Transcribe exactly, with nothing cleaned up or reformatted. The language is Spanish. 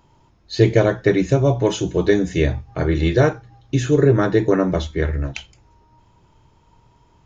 Se caracterizaba por su potencia, habilidad y su remate con ambas piernas.